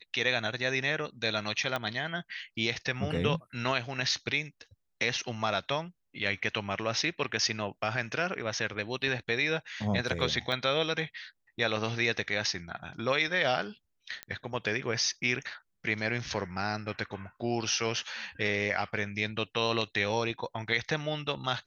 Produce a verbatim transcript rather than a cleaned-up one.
quiere ganar ya dinero de la noche a la mañana y este Ok. mundo no es un sprint, es un maratón y hay que tomarlo así porque si no vas a entrar y va a ser debut y despedida, Ok. entras con cincuenta dólares y a los dos días te quedas sin nada. Lo ideal es, como te digo, es ir primero informándote como cursos, eh, aprendiendo todo lo teórico, aunque este mundo más